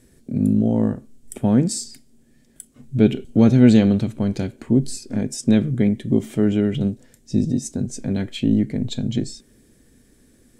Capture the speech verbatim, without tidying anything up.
more points, but whatever the amount of points I've put, uh, it's never going to go further than this distance, and actually you can change this.